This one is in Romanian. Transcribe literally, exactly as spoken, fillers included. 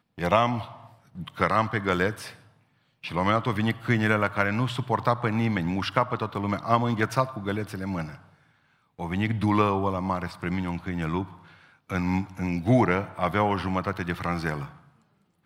Eram, căram pe găleți și la un moment dat a venit câinele la care nu suporta pe nimeni, mușca pe toată lumea, am înghețat cu gălețele în mână. O venit dulăul ăla mare spre mine, un câine lup, în, în gură avea o jumătate de franzelă.